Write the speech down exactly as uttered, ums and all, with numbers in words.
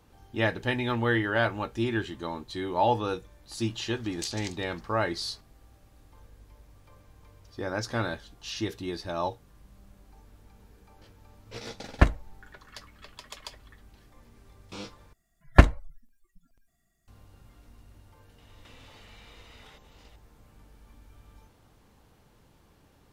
Yeah, depending on where you're at and what theaters you're going to, all the seats should be the same damn price. So yeah, that's kind of shifty as hell.